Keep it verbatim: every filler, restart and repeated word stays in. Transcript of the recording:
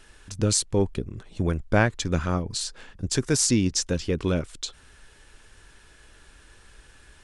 Thus spoken, he went back to the house and took the seeds that he had left.